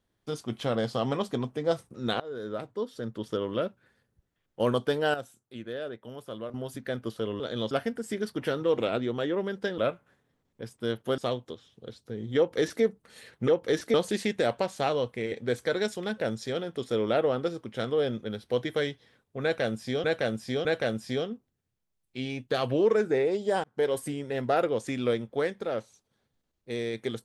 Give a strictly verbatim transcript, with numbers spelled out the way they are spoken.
escuchar eso, a menos que no tengas nada de datos en tu celular o no tengas idea de cómo salvar música en tu celular. En los, la gente sigue escuchando radio, mayormente en la, este, pues autos. Este, yo, es que, no, es que no sé si te ha pasado que descargas una canción en tu celular o andas escuchando en, en Spotify una canción, una canción, una canción y te aburres de ella, pero sin embargo, si lo encuentras, eh, que lo